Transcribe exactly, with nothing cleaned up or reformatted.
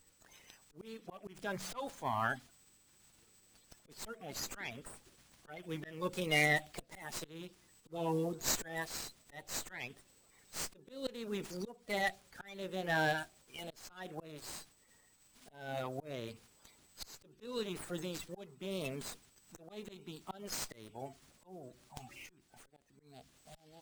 We, what we've done so far is certainly strength, right? We've been looking at capacity, load, stress, that's strength. Stability we've looked at kind of in a, in a sideways uh, way. Stability for these wood beams, the way they'd be unstable, oh, oh shoot, I forgot to bring that, oh,